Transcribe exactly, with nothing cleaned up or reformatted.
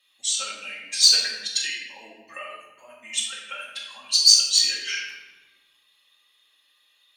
also named Second Team All-Pro by Newspaper Enterprise Association.